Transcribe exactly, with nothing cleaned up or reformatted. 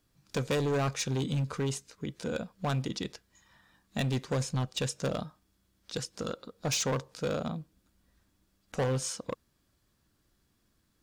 the value actually increased with uh, one digit, and it was not just a just a, a short uh, pulse.